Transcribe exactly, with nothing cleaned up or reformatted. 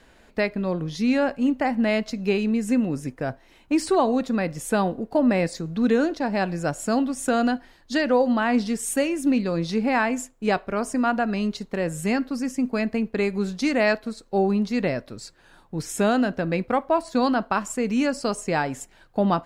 Tecnologia, internet, games e música. Em sua última edição, o comércio, durante a realização do SANA, gerou mais de seis milhões de reais e aproximadamente trezentos e cinquenta empregos diretos ou indiretos. O SANA também proporciona parcerias sociais, como a